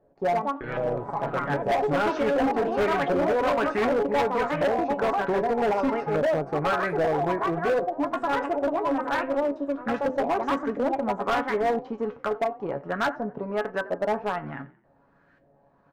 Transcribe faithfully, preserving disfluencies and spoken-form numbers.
Наши функции тренировок могут быть мальчиков, то относительно национальной головной убор. Мы постараемся студентам назвать его учитель в колпаке. Для нас студенты называют его учитель в колпаке. Для нас он пример для подражания.